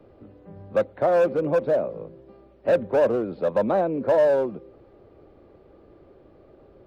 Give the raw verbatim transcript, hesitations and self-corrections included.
The Carlton Hotel, headquarters of a man called